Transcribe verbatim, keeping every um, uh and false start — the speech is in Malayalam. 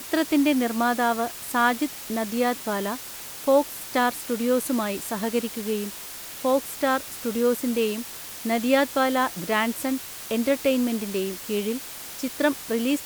ചിത്രത്തിന്റെ നിർമ്മാതാവ് Sajid Nadiadwala Fox star സ്റ്റുഡിയോസുമായി സഹകരിക്കുകയും Fox star സ്റ്റുഡിയോസിന്റെയും Nadiadwala grandson എന്റർടൈൻമെന്റിന്റെയും കീഴിൽ ചിത്രം റിലീസ്